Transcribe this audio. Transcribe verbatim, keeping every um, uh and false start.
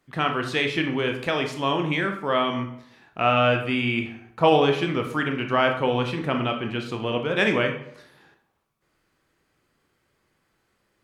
conversation with Kelly Sloan here from uh, the coalition, the Freedom to Drive Coalition, coming up in just a little bit. Anyway,